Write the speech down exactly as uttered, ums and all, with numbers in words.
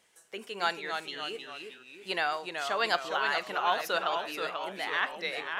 thinking on your feet, you know, you know showing up live can also help you in the acting.